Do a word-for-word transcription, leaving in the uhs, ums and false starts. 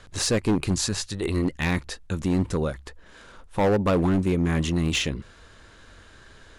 The second consisted in an act of the intellect, followed by one of the imagination.